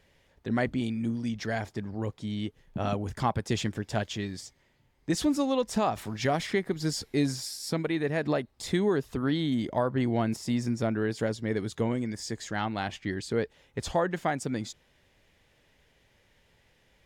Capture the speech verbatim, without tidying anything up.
There might be a newly drafted rookie uh, with competition for touches. This one's a little tough. Where Josh Jacobs is, is somebody that had like two or three R B one seasons under his resume that was going in the sixth round last year. So it, it's hard to find something.